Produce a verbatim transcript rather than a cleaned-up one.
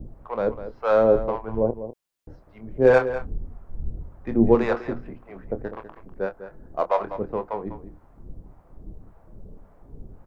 konec, samozřejmě s tím, že ty důvody asi všichni už tak jako slyšíte a bavili jsme se o tom i